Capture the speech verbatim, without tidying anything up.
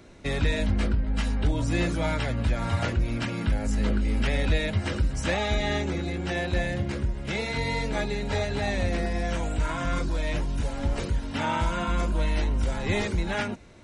uzizwa kanjani mina sengimele sengilimele ingalindele ungakwenza ngakwenza yemina